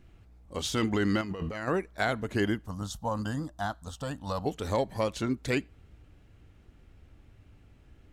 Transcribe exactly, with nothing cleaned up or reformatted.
Assemblymember Barrett advocated for this funding at the state level to help Hudson take